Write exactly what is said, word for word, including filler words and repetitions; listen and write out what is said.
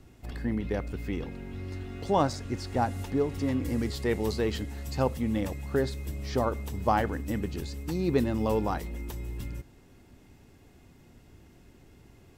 creamy depth of field. Plus, it's got built-in image stabilization to help you nail crisp, sharp, vibrant images, even in low light.